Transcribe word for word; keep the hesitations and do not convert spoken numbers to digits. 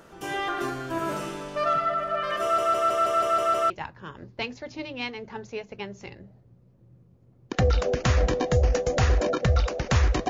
Thanks for tuning in, and come see us again soon.